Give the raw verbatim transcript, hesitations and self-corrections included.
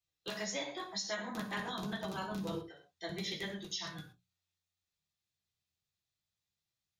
La caseta està rematada amb una teulada en volta, també feta de totxana.